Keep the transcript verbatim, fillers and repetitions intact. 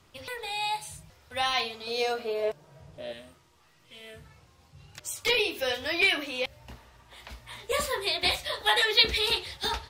You here, miss? Ryan, are you here? Uh, yeah. Stephen, are you here? Yes, I'm here, miss. My nose is P.